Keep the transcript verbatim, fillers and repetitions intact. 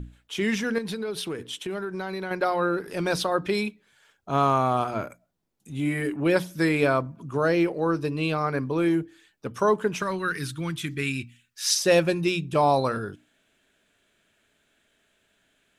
Choose your Nintendo Switch, two hundred ninety-nine dollars M S R P. Uh, you with the uh, gray or the neon and blue. The Pro Controller is going to be seventy dollars.